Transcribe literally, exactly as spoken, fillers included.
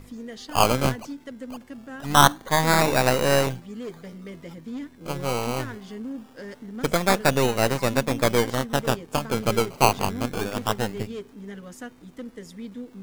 เอาแล้วไงหนักเขาให้อะไรเอ่ยโอ้โหคือต้องได้กระดูกอะทุกคนถ้าเป็นกระดูกนะถ้าจะต้องเป็นกระดูกต่อสามนั่นเองนะครับผม